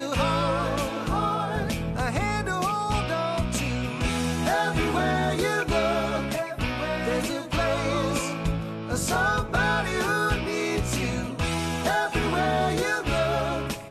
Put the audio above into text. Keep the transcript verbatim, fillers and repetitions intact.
hold, a hand to hold on to. Everywhere you look, there's a place, somebody who needs you. Everywhere you look,